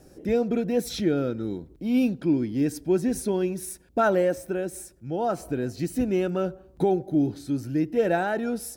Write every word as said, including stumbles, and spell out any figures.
setembro deste ano e inclui exposições, palestras, mostras de cinema, concursos literários